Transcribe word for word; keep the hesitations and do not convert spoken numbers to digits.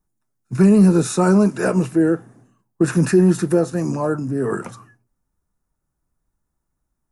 The painting has a silent atmosphere which continues to fascinate modern viewers.